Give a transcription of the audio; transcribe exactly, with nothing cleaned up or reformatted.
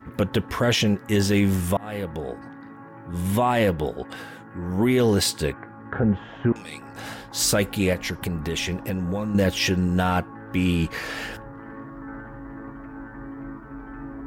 but depression is a viable, viable, realistic, consuming psychiatric condition, and one that should not be